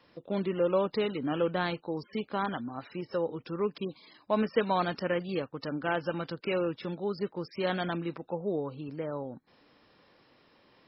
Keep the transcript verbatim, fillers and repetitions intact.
Kundi lolote linalodai kuhusika na maafisa wa Uturuki wamesema wanatarajia kutangaza matokeo ya uchunguzi kuhusiana na mlipuko huo hii leo.